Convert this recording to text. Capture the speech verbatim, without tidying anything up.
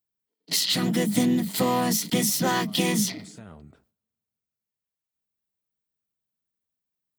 Stronger than the force, this lock is sound.